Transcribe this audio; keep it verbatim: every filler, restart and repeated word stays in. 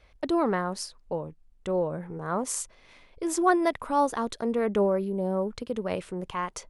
A dormouse, or dormouse, is one that crawls out under a door, you know, to get away from the cat.